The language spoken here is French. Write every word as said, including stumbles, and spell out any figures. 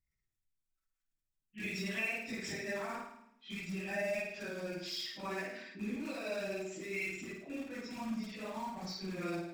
Je vais direct, et cetera. Je vais direct. Euh, ouais. Nous, euh, c'est complètement différent parce que. Euh,